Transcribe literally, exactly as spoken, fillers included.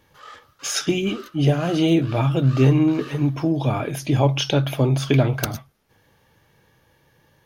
Sri Jayewardenepura ist die Hauptstadt von Sri Lanka.